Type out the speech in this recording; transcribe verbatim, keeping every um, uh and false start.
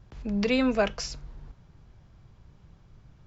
дримворкс